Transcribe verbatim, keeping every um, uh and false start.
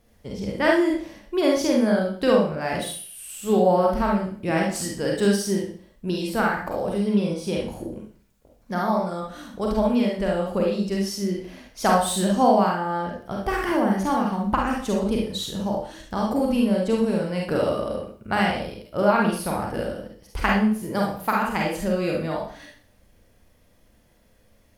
面线。但是面线呢，对我们来说，他们原来指的就是米线糊，就是面线糊。然后呢，我童年的回忆就是小时候啊，呃，大概晚上好像八九点的时候，然后固定呢就会有那个卖蚵仔米线的摊子，那种发财车有没有？